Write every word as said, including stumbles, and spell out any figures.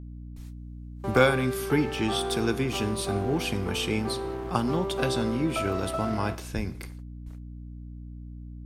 Burning fridges, televisions and washing machines are not as unusual as one might think.